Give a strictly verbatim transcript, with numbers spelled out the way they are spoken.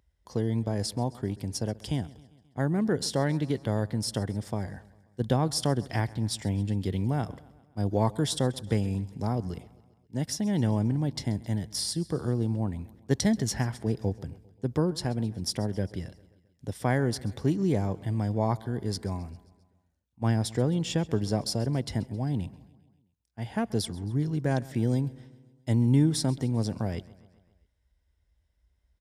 clearing by a small creek and set up camp. I remember it starting to get dark and starting a fire. The dogs started acting strange and getting loud. My walker starts baying loudly. Next thing I know, I'm in my tent and it's super early morning. The tent is halfway open. The birds haven't even started up yet. The fire is completely out and my walker is gone. My Australian Shepherd is outside of my tent whining. I had this really bad feeling and knew something wasn't right.